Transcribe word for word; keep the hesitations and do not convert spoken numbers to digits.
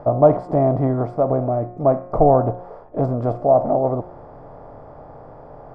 uh, mic stand here, so that way my mic cord isn't just flopping all over the